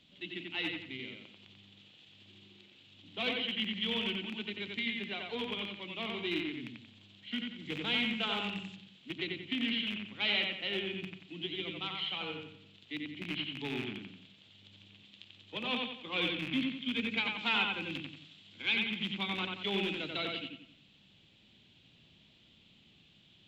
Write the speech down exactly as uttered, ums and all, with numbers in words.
sich im Eismeer. Deutsche Divisionen unter dem Befehl des Eroberers von Norwegen schützten gemeinsam mit den finnischen Freiheitshelden unter ihrem Marschall den finnischen Boden. Von Ostpreußen bis zu den Karpaten reichen die Formationen der Deutschen